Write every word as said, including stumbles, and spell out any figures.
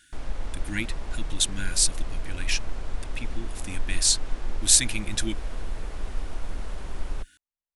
The great, helpless mass of the population, the people of the abyss, was sinking into a